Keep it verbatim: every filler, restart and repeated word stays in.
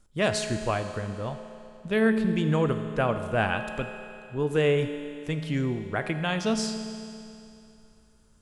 Yes, replied Granville. There can be no doubt of that, but will they think you recognize us?